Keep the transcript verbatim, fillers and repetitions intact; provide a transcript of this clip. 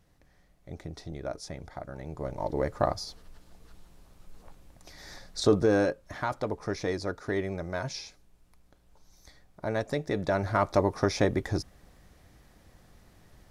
and continue that same patterning going all the way across. So the half double crochets are creating the mesh, and I think they've done half double crochet because